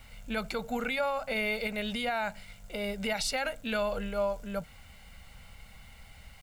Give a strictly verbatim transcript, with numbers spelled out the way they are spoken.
Lo que ocurrió eh, en el día eh, de ayer lo... lo, lo